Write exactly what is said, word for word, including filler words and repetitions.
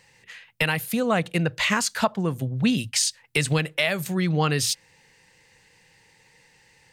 And I feel like in the past couple of weeks is when everyone is